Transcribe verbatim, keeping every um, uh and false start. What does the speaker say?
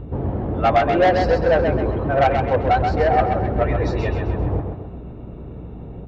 La badia sempre ha tingut una gran importància al territori de Siena.